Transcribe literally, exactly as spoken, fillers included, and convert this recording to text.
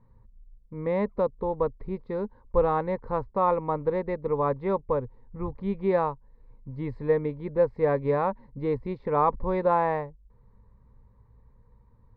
में तत्तो-बत्थी च पुराने खस्ताहाल मंदरै दे दरोआजे उप्पर रुकी गेआ जिसलै मिगी दस्सेआ गेआ जे इस्सी शराप थ्होए दा ऐ।